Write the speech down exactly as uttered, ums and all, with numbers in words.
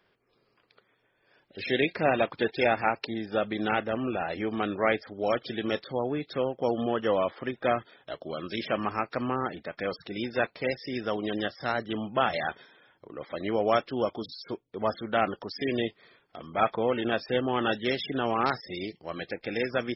Shirika la kutetea haki za binadamu la Human Rights Watch limetoa wito kwa Umoja wa Afrika ya kuanzisha mahakama itakayosikiliza kesi za unyanyasaji mbaya uliofanyiwa watu wa, kusu, wa Sudan Kusini, ambako linasema wanajeshi na waasi wametekeleza